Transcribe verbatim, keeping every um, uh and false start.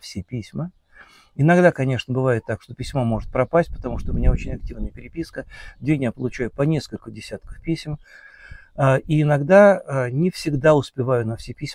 все письма. Иногда, конечно, бывает так, что письмо может пропасть, потому что у меня очень активная переписка. В день я получаю по несколько десятков писем. И иногда не всегда успеваю на все письма